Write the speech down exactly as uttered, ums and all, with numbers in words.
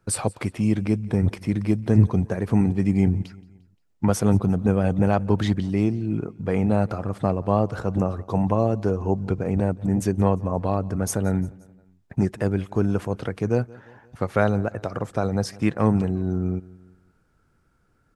اصحاب كتير جدا كتير جدا كنت عارفهم من فيديو جيمز. مثلا كنا بنبقى بنلعب ببجي بالليل، بقينا اتعرفنا على بعض، خدنا ارقام بعض، هوب بقينا بننزل نقعد مع بعض مثلا، نتقابل كل فترة كده. ففعلا لا اتعرفت على ناس كتير قوي من